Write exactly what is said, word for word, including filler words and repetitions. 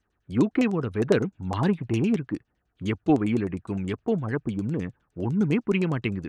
யூகேவோட weather மாறிக்கிட்டே இருக்கு. எப்போ வெயில் அடிக்கும், எப்போ மழை பெய்யும்னு ஒண்ணுமே புரிய மாட்டேங்குது.